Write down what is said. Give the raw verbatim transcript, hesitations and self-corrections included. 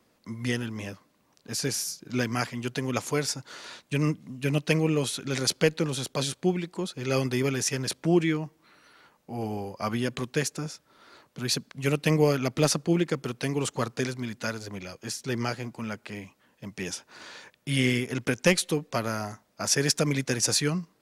viene el miedo. Esa es la imagen. Yo tengo la fuerza. Yo no, yo no tengo los, el respeto en los espacios públicos. Él a donde iba le decían espurio o había protestas. Pero dice, yo no tengo la plaza pública, pero tengo los cuarteles militares de mi lado. Es la imagen con la que empieza. Y el pretexto para hacer esta militarización